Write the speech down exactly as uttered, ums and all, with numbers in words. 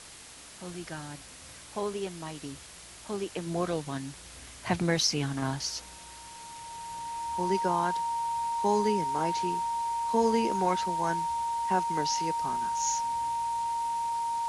Holy God, holy and mighty, holy immortal one, have mercy on us. Holy God, holy and mighty, holy immortal one, have mercy upon us.